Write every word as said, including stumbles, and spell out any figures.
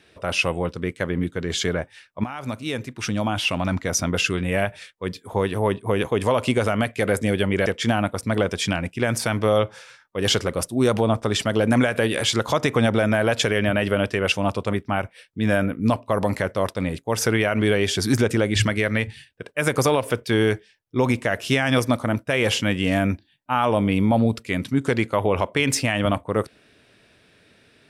hatással volt a bé ká vé működésére. A MÁV-nak ilyen típusú nyomással ma nem kell szembesülnie, hogy, hogy, hogy, hogy, hogy valaki igazán megkérdezni, hogy amire csinálnak, azt meg lehet csinálni kilencvenből, vagy esetleg azt újabb vonattal is meg lehet. Nem lehet, egy, esetleg hatékonyabb lenne lecserélni a negyvenöt éves vonatot, amit már minden napkarban kell tartani egy korszerű járműre, és ez üzletileg is megérni. Tehát ezek az alapvető logikák hiányoznak, hanem teljesen egy ilyen állami mamutként működik, ahol ha pénzhiány van, akkor